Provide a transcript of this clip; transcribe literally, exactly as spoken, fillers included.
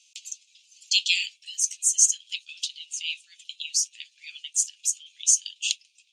DeGette has consistently voted in favor of the use of embryonic stem cell research.